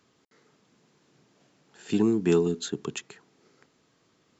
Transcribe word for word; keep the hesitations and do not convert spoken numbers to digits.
фильм белые цыпочки